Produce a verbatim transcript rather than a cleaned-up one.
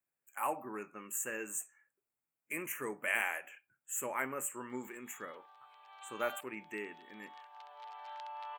algorithm says intro bad, so I must remove intro. So that's what he did, and it